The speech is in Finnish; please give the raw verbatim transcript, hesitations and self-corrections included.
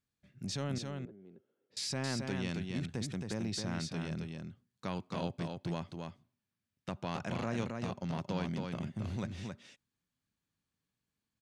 niin se on, se on sääntöjen, sääntöjen, yhteisten pelisääntöjen kautta opittua, opittua tapaa rajoittaa, rajoittaa omaa toimintaa. toimintaa.